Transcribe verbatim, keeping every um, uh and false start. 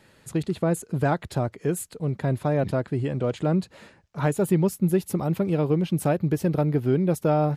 ich richtig weiß, Werktag ist und kein Feiertag wie hier in Deutschland. Heißt das, Sie mussten sich zum Anfang Ihrer römischen Zeit ein bisschen dran gewöhnen, dass da